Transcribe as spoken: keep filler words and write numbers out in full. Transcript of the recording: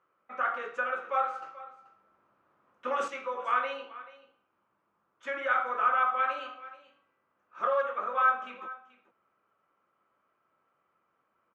माता के चरण स्पर्श, तुलसी को पानी, चिड़िया को दाना पानी, हर रोज भगवान की